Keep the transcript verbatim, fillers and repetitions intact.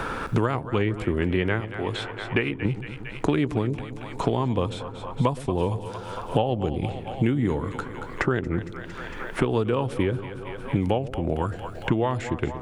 The route lay through Indianapolis, Dayton, Cleveland, Columbus, Buffalo, Albany, New York, Trenton, Philadelphia, and Baltimore to Washington.